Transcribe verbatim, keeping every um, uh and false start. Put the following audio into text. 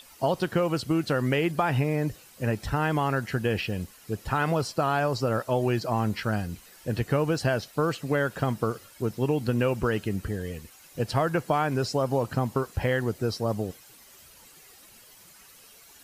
Alta-Covas boots are made by hand in a time-honored tradition with timeless styles that are always on trend. And Tecovas has first wear comfort with little to no break-in period. It's hard to find this level of comfort paired with this level